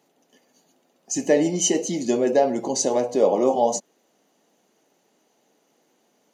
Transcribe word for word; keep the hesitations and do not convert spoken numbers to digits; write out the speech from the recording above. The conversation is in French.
C'est à l'initiative de Madame le conservateur Laurence